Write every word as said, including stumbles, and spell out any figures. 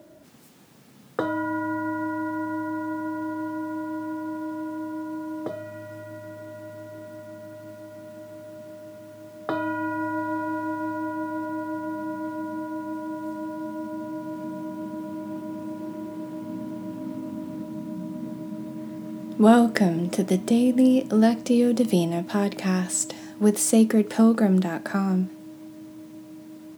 Welcome to the Daily Lectio Divina podcast with Sacred Pilgrim dot com.